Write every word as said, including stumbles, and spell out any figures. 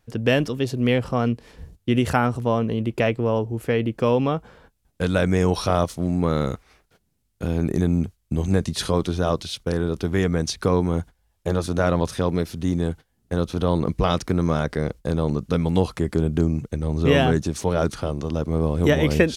de band? Of is het meer gewoon, jullie gaan gewoon en jullie kijken wel hoe ver jullie komen? Het lijkt me heel gaaf om uh, uh, in een nog net iets grotere zaal te spelen. Dat er weer mensen komen en dat we daar dan wat geld mee verdienen. En dat we dan een plaat kunnen maken en dan het helemaal nog een keer kunnen doen. En dan zo ja. een beetje vooruit gaan. Dat lijkt me wel heel ja, mooi. Ik vind,